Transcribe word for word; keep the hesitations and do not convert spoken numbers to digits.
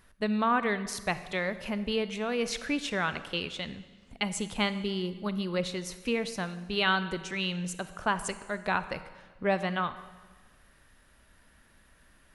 The modern specter can be a joyous creature on occasion, as he can be when he wishes fearsome beyond the dreams of classic or Gothic revenants.